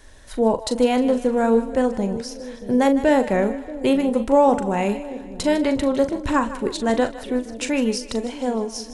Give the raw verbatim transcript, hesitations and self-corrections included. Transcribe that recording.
walked to the end of the row of buildings, and then Burgo, leaving the broad way, turned into a little path which led up through the trees to the hills.